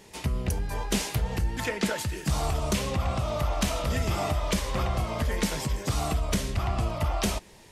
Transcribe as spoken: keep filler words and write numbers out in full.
You can't touch this.